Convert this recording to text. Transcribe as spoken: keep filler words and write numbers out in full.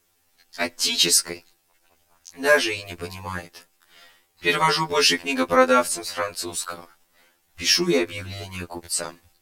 Отеческой даже и не понимает. Перевожу больше книгопродавцам с французского. Пишу и объявления купцам.